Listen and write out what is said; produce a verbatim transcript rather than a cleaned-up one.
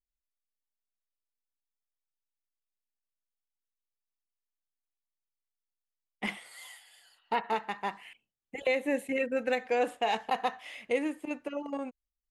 Eso sí es otra cosa. Eso es todo un